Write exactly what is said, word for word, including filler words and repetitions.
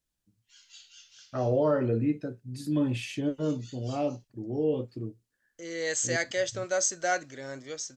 A orla ali tá desmanchando para um lado, para o outro. Essa é a questão da cidade grande, viu?